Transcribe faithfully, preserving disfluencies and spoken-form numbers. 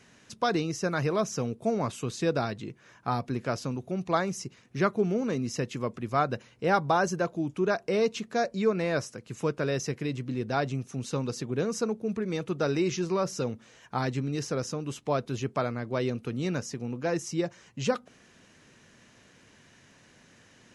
transparência na relação com a sociedade. A aplicação do compliance, já comum na iniciativa privada, é a base da cultura ética e honesta, que fortalece a credibilidade em função da segurança no cumprimento da legislação. A administração dos portos de Paranaguá e Antonina, segundo Garcia, já